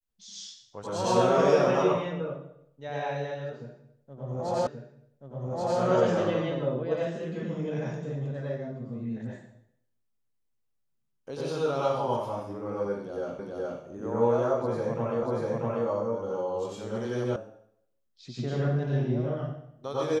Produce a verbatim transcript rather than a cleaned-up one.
Pues así se Oh, no me estoy llama. entendiendo. Ya, ya, ya lo sé. Como, No oh, sé. como, No oh, sé, no lo estoy ¿verdad? entendiendo. Voy a decir que me migraste mientras le cambio mi vida. Ese es el trabajo más fácil, bro, de pillar, de pillar. Y luego ya, pues ahí por arriba, pues ahí por arriba, bro, pero si no quieres ya... Si quiero aprender el idioma. No tiene